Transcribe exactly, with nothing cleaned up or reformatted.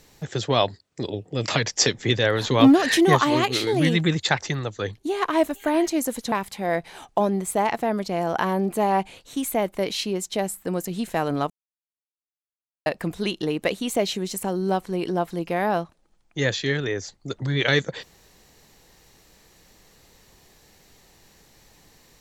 as well. Little, little lighter tip for you there as well. No, do you know, yes, I actually... Really, really chatty and lovely. Yeah, I have a friend who's a photographed her on the set of Emmerdale, and uh, he said that she is just the most... He fell in love with her completely, but he said she was just a lovely, lovely girl. Yeah, she really is. We, I've...